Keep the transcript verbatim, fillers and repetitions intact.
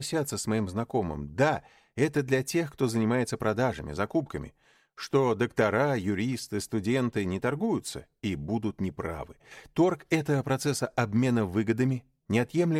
согласятся с моим знакомым. Да, это для тех, кто занимается продажами, закупками, что доктора, юристы, студенты не торгуются и будут неправы. Торг — это процесс обмена выгодами, неотъемлемый